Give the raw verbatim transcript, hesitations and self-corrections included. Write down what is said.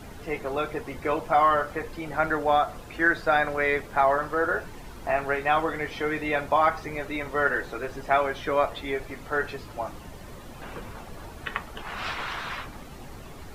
take a look at the GoPower fifteen hundred watt pure sine wave power inverter. And right now we're going to show you the unboxing of the inverter. So this is how it would show up to you if you purchased one.